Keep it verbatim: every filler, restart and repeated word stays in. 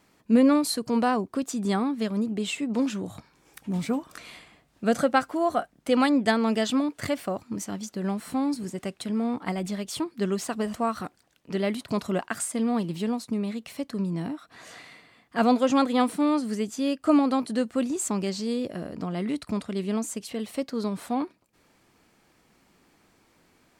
Menant ce combat au quotidien, Véronique Béchu, bonjour. Bonjour. Votre parcours témoigne d'un engagement très fort au service de l'enfance. Vous êtes actuellement à la direction de l'Observatoire de la lutte contre le harcèlement et les violences numériques faites aux mineurs. Avant de rejoindre e-Enfance, vous étiez commandante de police engagée dans la lutte contre les violences sexuelles faites aux enfants.